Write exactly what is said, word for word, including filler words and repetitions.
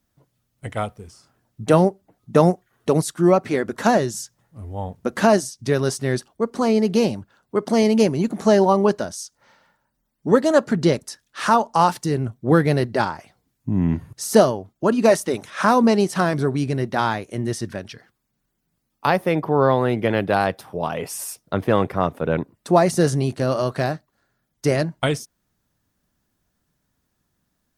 I got this. Don't, don't, don't screw up here because I won't. Because, dear listeners, we're playing a game. We're playing a game and you can play along with us. We're going to predict how often we're going to die. Hmm. So what do you guys think? How many times are we going to die in this adventure? I think we're only going to die twice. I'm feeling confident. Twice, says Nico. Okay. Dan? Twice.